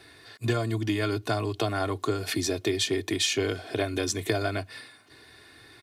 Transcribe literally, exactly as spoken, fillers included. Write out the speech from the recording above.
de a nyugdíj előtt álló tanárok fizetését is rendezni kellene.